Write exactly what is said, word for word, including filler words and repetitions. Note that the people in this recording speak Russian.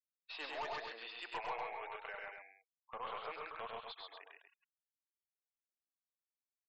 семь-восемь из десяти, по-моему, это прям хорошая оценка, потому что посмотрели.